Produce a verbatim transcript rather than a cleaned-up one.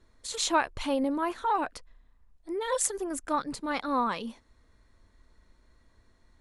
Such a sharp pain in my heart, and now something has got into my eye.